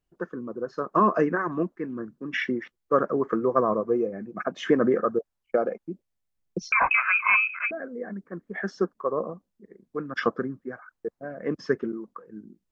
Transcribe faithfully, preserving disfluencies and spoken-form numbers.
حتى في المدرسة اه اي نعم ممكن ما نكونش شطار قوي في اللغة العربية، يعني ما حدش فينا بيقرا ده شعر اكيد، بس لا، يعني كان في حصة قراءة كنا شاطرين فيها لحد ما امسك ال-